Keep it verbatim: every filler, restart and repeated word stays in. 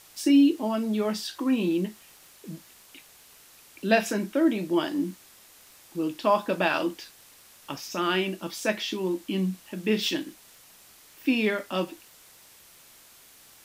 see on your screen lesson thirty-one. We'll talk about a sign of sexual inhibition, fear of